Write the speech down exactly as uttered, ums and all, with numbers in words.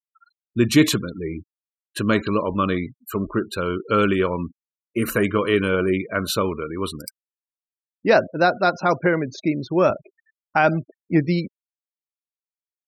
legitimately to make a lot of money from crypto early on if they got in early and sold early, wasn't it? Yeah, that, that's how pyramid schemes work. Um, you know, the